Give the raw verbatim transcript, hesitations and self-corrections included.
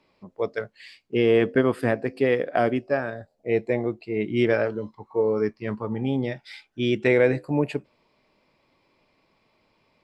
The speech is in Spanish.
Potter. Eh, pero fíjate que ahorita eh, tengo que ir a darle un poco de tiempo a mi niña y te agradezco mucho